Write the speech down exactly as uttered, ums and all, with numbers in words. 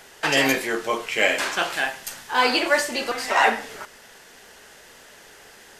Name of your book chain. It's okay. Uh, University Bookstore.